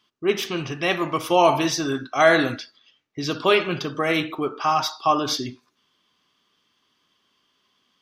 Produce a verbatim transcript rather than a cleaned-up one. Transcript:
Richmond had never before visited Ireland, his appointment a break with past policy.